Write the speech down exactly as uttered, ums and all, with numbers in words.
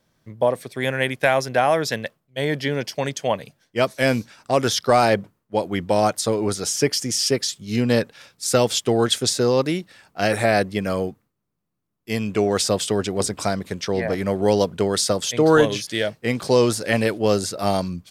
Bought it for three hundred eighty thousand dollars in May or June of twenty twenty. Yep, and I'll describe what we bought. So it was a sixty-six unit self-storage facility. It had, you know, indoor self-storage. It wasn't climate controlled, yeah. but, you know, roll-up door self-storage. Enclosed, yeah. Enclosed, and it was um,